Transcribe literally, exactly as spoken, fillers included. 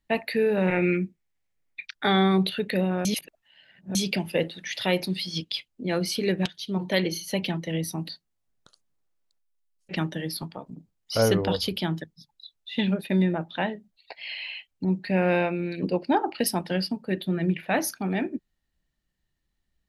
Pas que euh, un truc euh, physique en fait, où tu travailles ton physique. Il y a aussi le partie mentale et c'est ça qui est intéressante. Qui est intéressant, pardon. C'est Ouais, je cette vois. partie qui est intéressante. Si je refais mieux ma phrase. Donc, euh, donc non, après c'est intéressant que ton ami le fasse quand même.